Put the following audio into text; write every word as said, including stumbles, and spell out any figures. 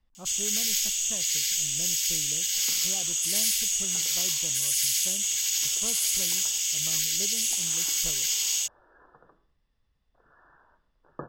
After many successes and many failures, he had at length attained by general consent the first place among living English poets.